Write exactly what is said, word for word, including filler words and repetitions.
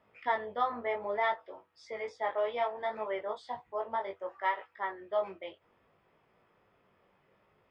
Candombe mulato: se desarrolla una novedosa forma de tocar candombe.